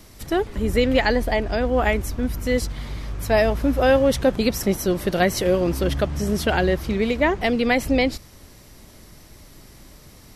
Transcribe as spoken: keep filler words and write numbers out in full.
Hier sehen wir alles ein Euro, eins fünfzig, zwei Euro, fünf Euro. Ich glaube, hier gibt es nicht so für dreißig Euro und so. Ich glaube, die sind schon alle viel billiger. Ähm, die meisten Menschen